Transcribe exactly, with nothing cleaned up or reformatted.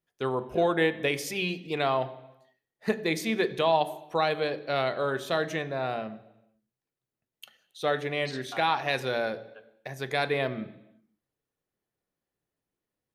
They're reported. They see, you know, they see that Dolph, Private uh, or Sergeant um, Sergeant Andrew Scott has a has a goddamn